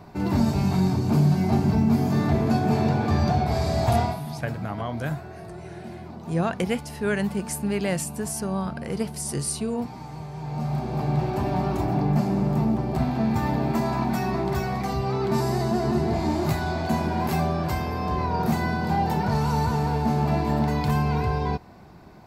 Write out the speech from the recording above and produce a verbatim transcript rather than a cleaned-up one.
Ser litt nærmere om det. Ja, rett før den teksten vi leste så refses jo